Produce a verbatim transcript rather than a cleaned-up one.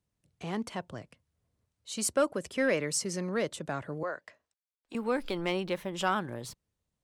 Ann Teplick. She spoke with curator Susan Rich about her work. You work in many different genres.